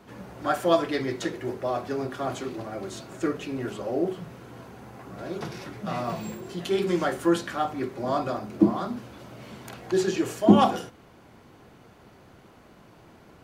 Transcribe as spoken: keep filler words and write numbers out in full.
My father gave me a ticket to a Bob Dylan concert when I was thirteen years old. Right? Um, he gave me my first copy of Blonde on Blonde. This is your father.